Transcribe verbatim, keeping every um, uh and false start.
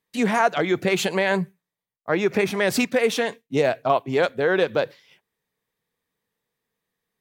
If you had, are you a patient man? Are you a patient man? Is he patient? Yeah. Oh, yep, there it is. But